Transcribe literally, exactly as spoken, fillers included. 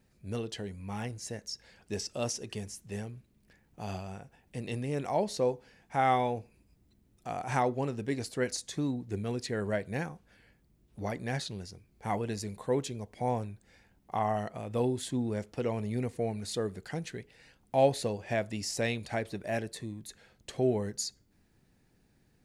military mindsets, this us against them. Uh, and, and then also how uh, how one of the biggest threats to the military right now, white nationalism, how it is encroaching upon our uh, those who have put on a uniform to serve the country, also have these same types of attitudes towards